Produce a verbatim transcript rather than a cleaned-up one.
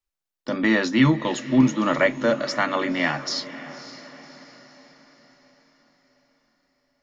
També es diu que els punts d'una recta estan alineats.